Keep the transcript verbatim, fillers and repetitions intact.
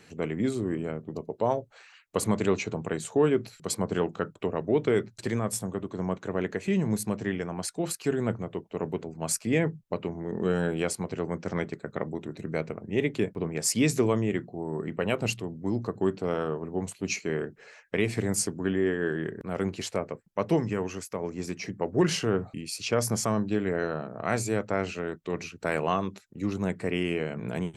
Дали визу, и я туда попал. Посмотрел, что там происходит, посмотрел, как кто работает. В две тысячи тринадцатом году, когда мы открывали кофейню, мы смотрели на московский рынок, на то, кто работал в Москве. Потом э, я смотрел в интернете, как работают ребята в Америке. Потом я съездил в Америку, и понятно, что был какой-то, в любом случае, референсы были на рынке Штатов. Потом я уже стал ездить чуть побольше, и сейчас, на самом деле, Азия та же, тот же Таиланд, Южная Корея, они